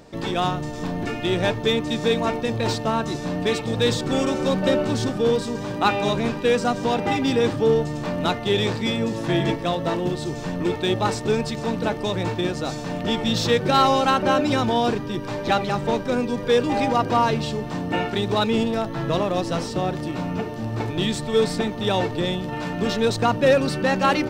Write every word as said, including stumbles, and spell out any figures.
De repente veio uma tempestade, fez tudo escuro com tempo chuvoso. A correnteza forte me levou naquele rio feio e caudaloso. Lutei bastante contra a correnteza e vi chegar a hora da minha morte, já me afogando pelo rio abaixo, cumprindo a minha dolorosa sorte. Nisto eu senti alguém dos meus cabelos pegar e